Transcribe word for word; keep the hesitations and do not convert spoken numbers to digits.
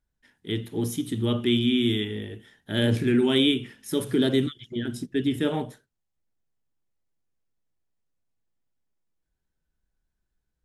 Et t- aussi, tu dois payer euh, le loyer. Sauf que la démarche est un petit peu différente.